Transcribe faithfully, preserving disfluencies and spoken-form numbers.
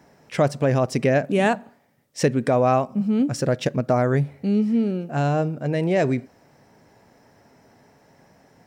tried to play hard to get. Yeah. Said we'd go out. Mm-hmm. I said I'd check my diary. Mm-hmm. Um, and then, yeah, we...